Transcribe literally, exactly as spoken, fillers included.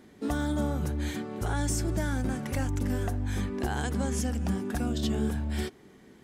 Malo, dva sudana kratka, ta dva zrna grožđa.